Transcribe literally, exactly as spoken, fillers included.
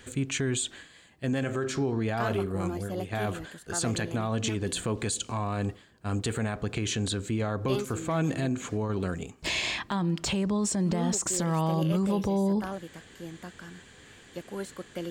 features. And then a virtual reality room where we have some technology that's focused on um, different applications of V R, both for fun and for learning. Um, tables and desks are all movable.